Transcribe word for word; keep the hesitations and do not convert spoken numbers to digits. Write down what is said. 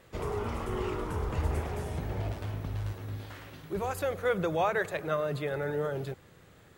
We've also improved the water technology on our new engine.